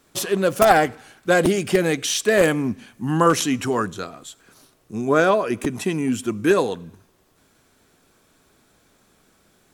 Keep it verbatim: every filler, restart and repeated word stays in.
in the fact that he can extend mercy towards us? Well, it continues to build.